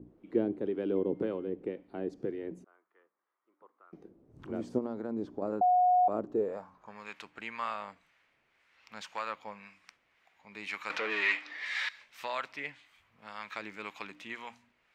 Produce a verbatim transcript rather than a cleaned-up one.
anche a livello europeo, lei che ha esperienza anche importante. Grazie. Ho visto una grande squadra di parte, come ho detto prima, una squadra con, con dei giocatori forti anche a livello collettivo.